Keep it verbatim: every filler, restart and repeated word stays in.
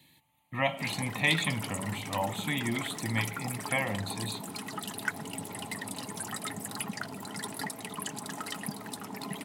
Representation terms are also used to make inferences.